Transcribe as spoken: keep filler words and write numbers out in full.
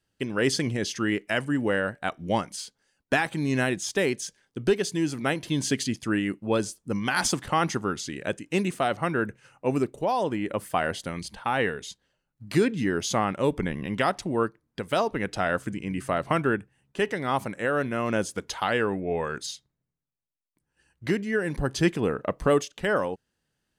in racing history everywhere at once. Back in the United States, the biggest news of nineteen sixty-three was the massive controversy at the Indy five hundred over the quality of Firestone's tires. Goodyear saw an opening and got to work developing a tire for the Indy five hundred, kicking off an era known as the Tire Wars. Goodyear in particular approached Carroll,